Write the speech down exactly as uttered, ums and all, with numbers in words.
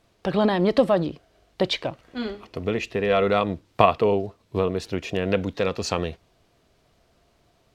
Takhle ne, mě to vadí. Tečka. Hmm. A to byly čtyři, já dodám pátou velmi stručně, nebuďte na to sami.